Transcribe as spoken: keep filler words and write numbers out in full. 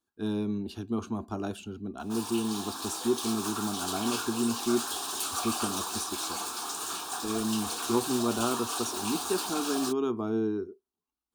Ähm, ich hatte mir auch schon mal 'n paar Liveschnitte mit angesehen, was passiert, wenn der gute Mann allein auf der Bühne steht. Das wirkt dann artistisch so. Ähm, die Hoffnung war da, dass das eben nicht der Fall sein würde, weil